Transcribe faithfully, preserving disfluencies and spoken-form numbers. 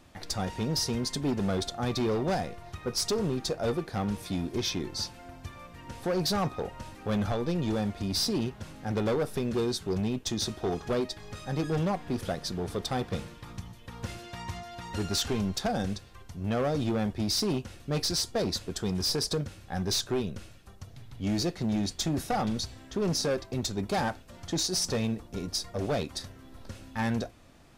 Typing seems to be the most ideal way, but still need to overcome few issues. For example, when holding U M P C, and the lower fingers will need to support weight and it will not be flexible for typing. With the screen turned, Noah U M P C makes a space between the system and the screen. User can use two thumbs to insert into the gap to sustain its weight, and